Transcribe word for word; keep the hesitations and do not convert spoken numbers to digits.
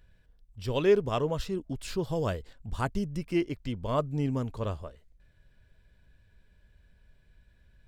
জলের বারো মাসের উৎস হওয়ায় ভাটির দিকে একটি বাঁধ নির্মাণ করা হয়।